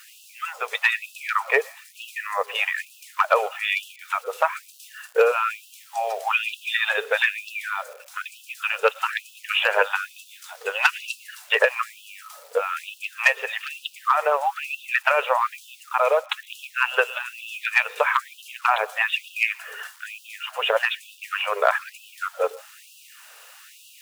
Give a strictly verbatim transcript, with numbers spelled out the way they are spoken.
منذ بداية روكيت في أو في هذا الصح والإلى البلاغية غير صحيح يوجه للنفس لأنه الناس اللي في معنا هم اللي تراجعوا على قرارات غير صحية قاعد ناس كثير مش علاش يوجهوا لنا احنا